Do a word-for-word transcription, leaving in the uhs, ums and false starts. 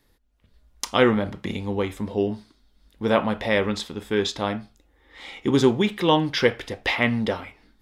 I remember being away from home, without my parents for the first time. It was a week-long trip to Pendine,